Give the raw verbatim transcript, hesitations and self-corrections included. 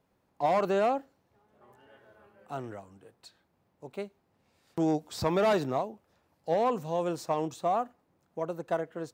or they are unrounded. Okay. To summarize now, all vowel sounds are, what are the characteristics?